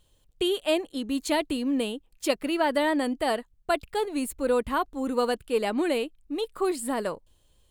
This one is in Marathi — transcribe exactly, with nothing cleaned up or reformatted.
टी.एन.ई.बी.च्या टीमने चक्रीवादळानंतर पटकन वीजपुरवठा पूर्ववत केल्यामुळे मी खुश झालो.